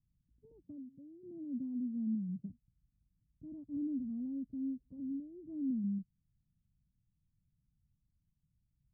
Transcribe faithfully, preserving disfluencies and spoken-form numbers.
किन सधैँ मलाई गाली गर्नुहुन्छ? तर अनघालाई चाहिँ कहिल्यै गर्नुहुन्न।